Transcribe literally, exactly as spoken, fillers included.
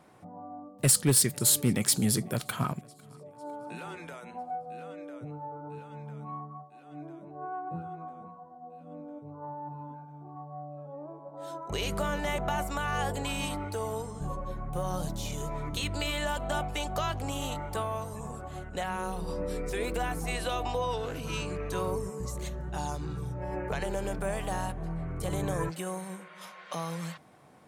Exclusive to spin x music dot com. London, London, London, London. We connect as magneto, but you keep me locked up incognito. Now, three glasses of mojitos. I'm running on a bird app, telling on you. Oh.